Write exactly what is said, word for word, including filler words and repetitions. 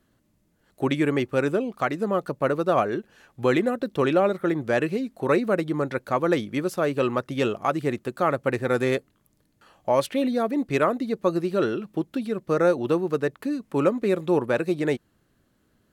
குடியுரிமை பெறுதல் கடினமாக்கப்படுவதால் வெளிநாட்டு தொழிலாளர்களின் வருகை குறைவடையும் என்ற கவலை விவசாயிகள் மத்தியில் அதிகரித்து காணப்படுகிறது. ஆஸ்திரேலியாவின் பிராந்திய பகுதிகள் புத்துயிர் பெற உதவுவதற்கு புலம்பெயர்ந்தோர் வருகையினை